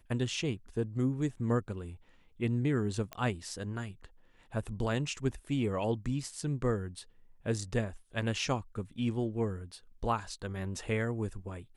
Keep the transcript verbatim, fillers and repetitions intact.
and a shape that moveth murkily in mirrors of ice and night, hath blanched with fear all beasts and birds, as death and a shock of evil words blast a man's hair with white.